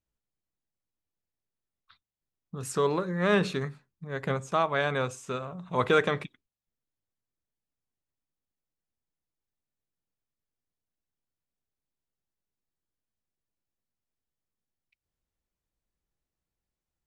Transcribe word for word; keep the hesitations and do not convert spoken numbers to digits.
بس والله ماشي. هي كانت صعبة يعني، بس آه، هو كده كام كده؟